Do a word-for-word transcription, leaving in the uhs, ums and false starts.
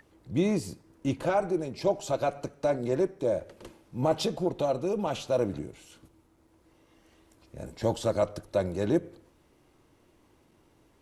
Biz Icardi'nin çok sakatlıktan gelip de maçı kurtardığı maçları biliyoruz. Yani çok sakatlıktan gelip